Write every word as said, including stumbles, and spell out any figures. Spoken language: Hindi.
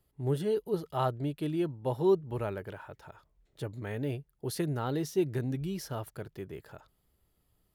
मुझे उस आदमी के लिए बहुत बुरा लग रहा था जब मैंने उसे नाले से गंदगी साफ करते देखा।